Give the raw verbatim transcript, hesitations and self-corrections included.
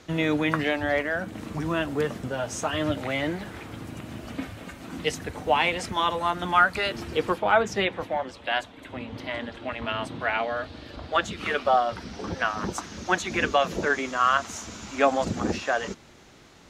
New wind generator. We went with the Silent Wind. It's the quietest model on the market. It I would say it performs best between ten to twenty miles per hour. Once you get above knots, once you get above thirty knots, you almost want to shut it